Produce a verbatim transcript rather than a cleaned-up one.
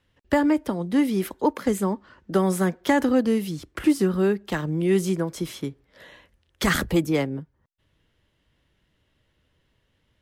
permettant de vivre au présent dans un cadre de vie plus heureux car mieux identifié. Carpe diem.